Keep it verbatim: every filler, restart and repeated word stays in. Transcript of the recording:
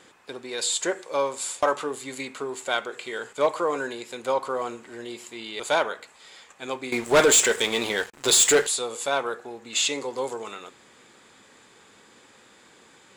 It'll be a strip of waterproof, U V-proof fabric here, Velcro underneath, and Velcro underneath the, the fabric. And there'll be weather stripping in here. The strips of fabric will be shingled over one another.